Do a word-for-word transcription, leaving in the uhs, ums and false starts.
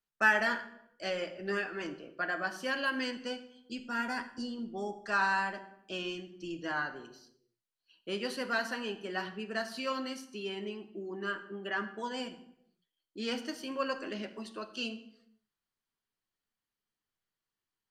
para, eh, nuevamente, para vaciar la mente y para invocar entidades. Ellos se basan en que las vibraciones tienen una, un gran poder. Y este símbolo que les he puesto aquí